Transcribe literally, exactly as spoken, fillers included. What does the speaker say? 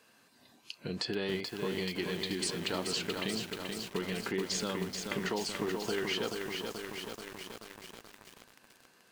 And today, today we're going to get into some JavaScripting. We're going to create some controls for the player ship.